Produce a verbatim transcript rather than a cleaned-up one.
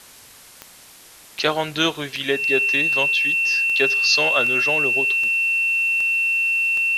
quarante-deux rue Villette Gâté, vingt-huit, quatre cents à Nogent-le-Rotrou